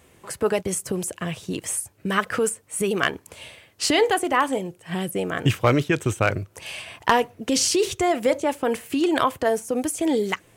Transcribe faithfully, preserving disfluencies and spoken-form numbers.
Augsburger Bistumsarchivs, Markus Seemann. Schön, dass Sie da sind, Herr Seemann. Ich freue mich, hier zu sein. Äh, Geschichte wird ja von vielen oft als so ein bisschen